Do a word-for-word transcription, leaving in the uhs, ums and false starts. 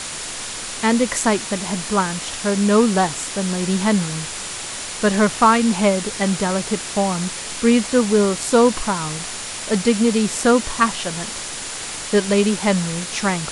And excitement had blanched her no less than Lady Henry. But her fine head and delicate form breathed a will so proud, a dignity so passionate, that Lady Henry shrank